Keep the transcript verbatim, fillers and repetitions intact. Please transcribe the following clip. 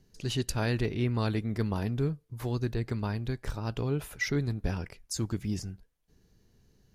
Der östliche Teil der ehemaligen Gemeinde wurde der Gemeinde Gradolf-Schönenberg zugewiesen.